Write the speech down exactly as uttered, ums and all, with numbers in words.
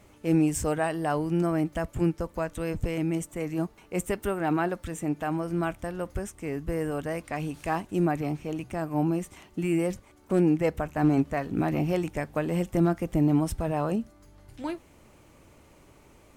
emisora La U noventa punto cuatro F M Estéreo. Este programa lo presentamos Marta López, que es veedora de Cajicá, y María Angélica Gómez, líder con departamental. María Angélica, ¿cuál es el tema que tenemos para hoy? Muy